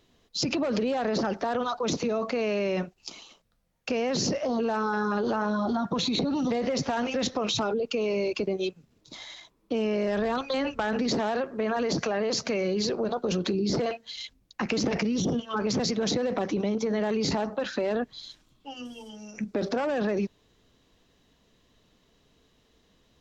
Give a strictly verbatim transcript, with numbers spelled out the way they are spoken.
sí que voldria ressaltar una qüestió que, que és la, la, la posició d'un dret tan irresponsable que, que tenim. Eh, realment van deixar ben a les clares que ells bueno, pues, utilitzen aquesta crisi, aquesta situació de patiment generalitzat per fer, per treure redit.